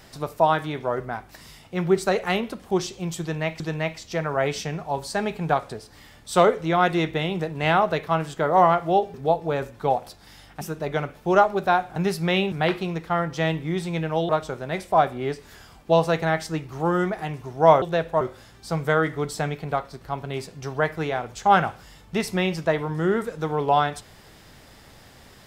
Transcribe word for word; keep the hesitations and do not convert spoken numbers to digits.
of a five-year roadmap in which they aim to push into the next, the next generation of semiconductors. So the idea being that now they kind of just go, all right, well, what we've got. And so that they're going to put up with that. And this means making the current gen, using it in all products over the next five years, whilst they can actually groom and grow their products. Some very good semiconductor companies directly out of China. This means that they remove the reliance